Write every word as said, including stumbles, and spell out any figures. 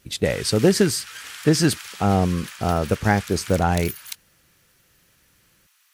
each day. So this is this is um, uh, the practice that I